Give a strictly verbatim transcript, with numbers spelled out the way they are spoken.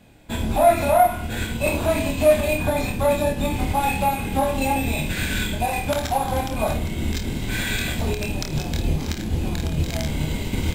Close it up. Increase the tip, increase the pressure, keep the plane down, control the engine. And that's good quite rapidly.